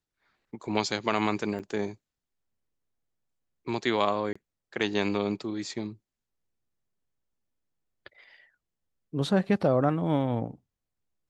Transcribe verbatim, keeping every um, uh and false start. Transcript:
¿Cómo haces para mantenerte motivado y creyendo en tu visión? Vos sabés que hasta ahora no,